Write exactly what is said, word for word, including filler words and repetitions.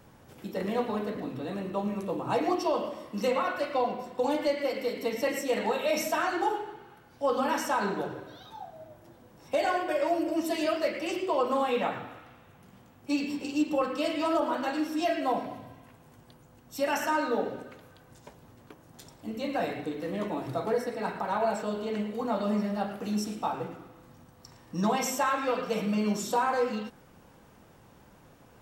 Y termino con este punto, denme dos minutos más. Hay mucho debate con, con este tercer siervo. ¿Es salvo o no era salvo? ¿Era un, un, un seguidor de Cristo o no era? ¿Y, y, ¿Y por qué Dios lo manda al infierno? Si era salvo. Entienda esto y termino con esto. Acuérdense que las parábolas solo tienen una o dos enseñanzas principales. No es sabio desmenuzar y